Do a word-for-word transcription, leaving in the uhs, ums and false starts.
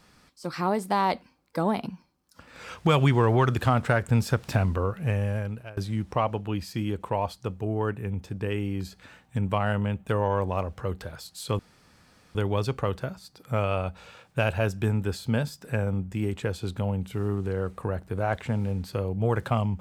So how is that going? Well, we were awarded the contract in September, and as you probably see across the board in today's environment, there are a lot of protests. So there was a protest uh, that has been dismissed, and D H S is going through their corrective action, and so more to come